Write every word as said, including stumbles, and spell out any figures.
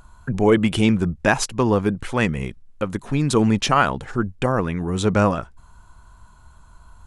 The boy became the best beloved playmate of the Queen's only child, her darling Rosabella.